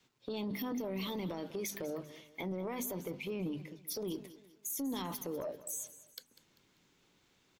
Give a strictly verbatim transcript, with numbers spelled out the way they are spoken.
He encountered Hannibal Gisco and the rest of the Punic fleet soon afterwards.